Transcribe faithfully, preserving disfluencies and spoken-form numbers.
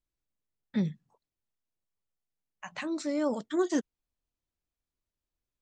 응. 아, 탕수육? 탕수육.